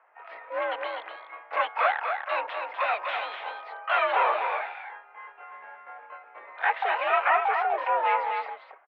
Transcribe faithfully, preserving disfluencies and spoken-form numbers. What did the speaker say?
Actually, you know, I just need some lasers.